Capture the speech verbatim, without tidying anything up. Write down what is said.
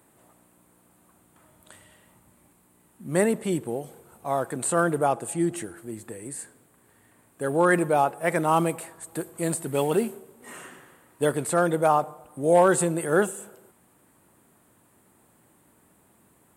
Many people are concerned about the future these days. They're worried about economic st- instability. They're concerned about wars in the earth.